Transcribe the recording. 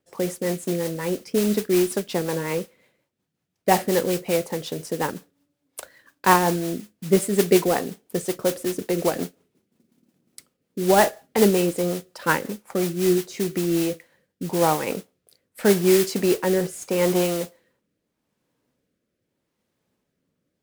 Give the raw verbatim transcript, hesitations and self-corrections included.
placements near nineteen degrees of Gemini, definitely pay attention to them. Um, this is a big one. This eclipse is a big one. What an amazing time for you to be growing, for you to be understanding